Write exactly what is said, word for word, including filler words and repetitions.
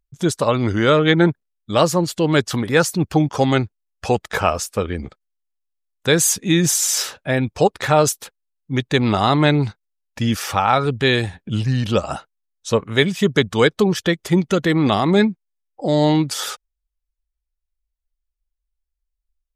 Zu allen Hörerinnen, lass uns doch mal zum ersten Punkt kommen, Podcasterin. Das ist ein Podcast mit dem Namen Die Farbe Lila. So, welche Bedeutung steckt hinter dem Namen? Und